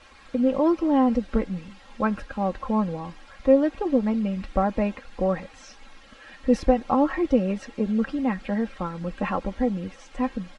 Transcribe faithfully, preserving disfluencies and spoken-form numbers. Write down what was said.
In the old land of Brittany, once called Cornwall, there lived a woman named Barbaik Bourhis, who spent all her days in looking after her farm with the help of her niece Tephany.